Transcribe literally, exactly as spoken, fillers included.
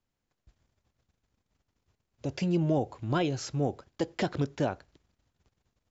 да ты не мог майя смог так как мы так